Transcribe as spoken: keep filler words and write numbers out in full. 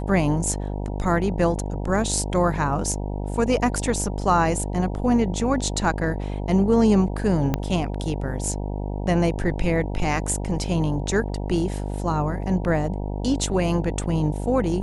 Springs, the party built a brush storehouse for the extra supplies and appointed George Tucker and William Kuhn camp keepers. Then they prepared packs containing jerked beef, flour, and bread, each weighing between forty